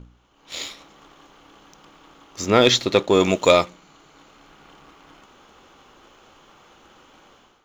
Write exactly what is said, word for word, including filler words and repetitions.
знаешь что такое мука